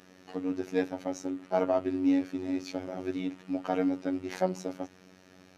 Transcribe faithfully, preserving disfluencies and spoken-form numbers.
حدود ثلاثة فاصلة أربعة بالمئة في نهاية شهر أبريل مقارنة بخمسة فاصلة